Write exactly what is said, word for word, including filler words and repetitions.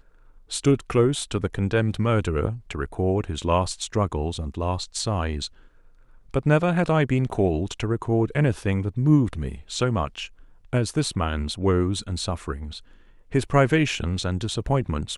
stood close to the condemned murderer to record his last struggles and last sighs, but never had I been called to record anything that moved me so much as this man's woes and sufferings, his privations and disappointments